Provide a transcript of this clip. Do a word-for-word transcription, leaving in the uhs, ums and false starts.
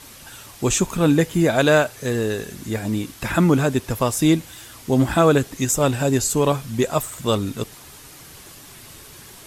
وشكرا لك على يعني تحمل هذه التفاصيل ومحاولة إيصال هذه الصورة بأفضل